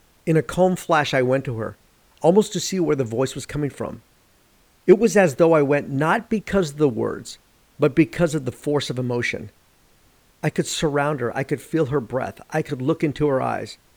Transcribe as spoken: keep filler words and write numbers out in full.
In a calm flash, I went to her, almost to see where the voice was coming from. It was as though I went not because of the words, but because of the force of emotion. I could surround her. I could feel her breath. I could look into her eyes.